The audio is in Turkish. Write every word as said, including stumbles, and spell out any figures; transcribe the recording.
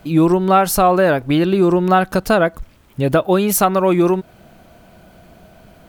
yorumlar sağlayarak, belirli yorumlar katarak ya da o insanlar o yorum